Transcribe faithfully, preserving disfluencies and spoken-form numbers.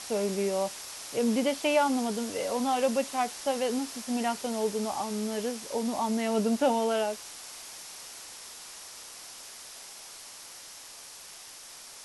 söylüyor. E, Bir de şeyi anlamadım. e, Ona araba çarpsa ve nasıl simülasyon olduğunu anlarız. Onu anlayamadım tam olarak.